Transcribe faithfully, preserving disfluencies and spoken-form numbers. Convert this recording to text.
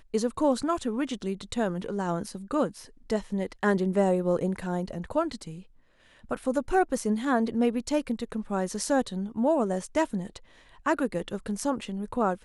is of course not a rigidly determined allowance of goods, definite and invariable in kind and quantity, but for the purpose in hand it may be taken to comprise a certain, more or less definite, aggregate of consumption required